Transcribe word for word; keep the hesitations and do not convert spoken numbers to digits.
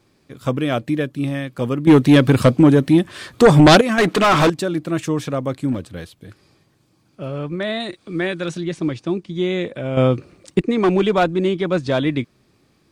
खबरें आती रहती हैं, कवर भी होती हैं, फिर ख़त्म हो जाती हैं। तो हमारे यहाँ इतना हलचल, इतना शोर शराबा क्यों मच रहा है इस पर? uh, मैं मैं दरअसल ये समझता हूँ कि ये uh, इतनी मामूली बात भी नहीं कि बस जाली